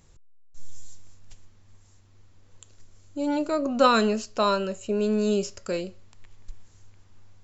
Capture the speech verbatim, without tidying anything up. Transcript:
я никогда не стану феминисткой